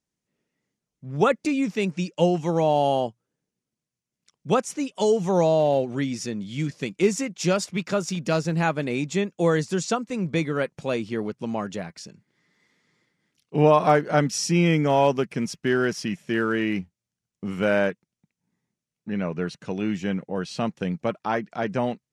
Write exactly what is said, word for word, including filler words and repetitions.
What do you think the overall, what's the overall reason you think? Is it just because he doesn't have an agent, or is there something bigger at play here with Lamar Jackson? Well, I, I'm seeing all the conspiracy theory that, you know, there's collusion or something, but I, I don't